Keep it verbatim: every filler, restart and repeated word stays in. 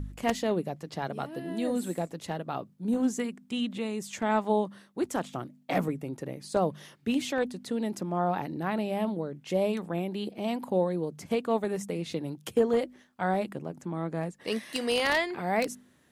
Kesha. We got to chat about yes. the news. We got to chat about music, D Js, travel. We touched on everything today. So be sure to tune in tomorrow at nine a.m. where Jay, Randy, and Corey will take over the station and kill it. All right. Good luck tomorrow, guys. Thank you, man. All right.